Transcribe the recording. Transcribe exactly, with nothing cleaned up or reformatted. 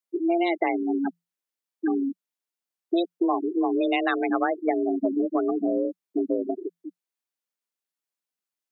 ไม่แน่ใจนะครับนี่หมอหมอมีแนะนำไหมครับว่าอย่างผมมีคนต้องใช้มันเลย